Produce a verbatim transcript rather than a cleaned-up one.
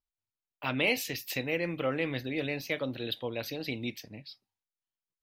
A més es generen problemes de violència contra les poblacions indígenes.